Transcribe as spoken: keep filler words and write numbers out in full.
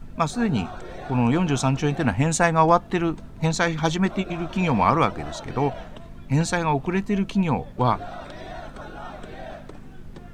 まあ、すでにこのよんじゅうさんちょうえんというのは返済が終わってる、返済始めている企業もあるわけですけど、返済が遅れている企業は